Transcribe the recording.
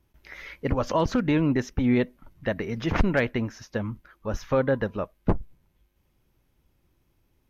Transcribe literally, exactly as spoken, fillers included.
It was also during this period that the Egyptian writing system was further developed.